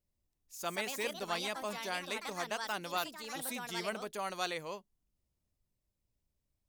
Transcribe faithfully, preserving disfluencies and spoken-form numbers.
ਸਮੇਂ ਸਿਰ ਦਵਾਈਆਂ ਪਹੁੰਚਾਉਣ ਲਈ ਤੁਹਾਡਾ ਧੰਨਵਾਦ। ਤੁਸੀਂ ਜੀਵਨ ਬਚਾਉਣ ਵਾਲੇ ਹੋ।